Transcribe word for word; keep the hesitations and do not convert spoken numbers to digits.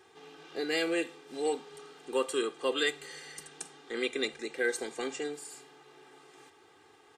And then we will go to your public and we can declare some functions.